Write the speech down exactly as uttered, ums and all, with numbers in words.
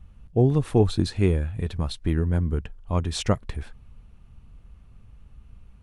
All the forces here, it must be remembered, are destructive.